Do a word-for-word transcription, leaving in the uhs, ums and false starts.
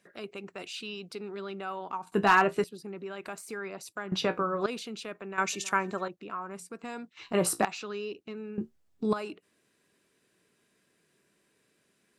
I think that she didn't really know off the bat if this was going to be like a serious friendship or relationship, and now she's trying to like be honest with him, and especially in light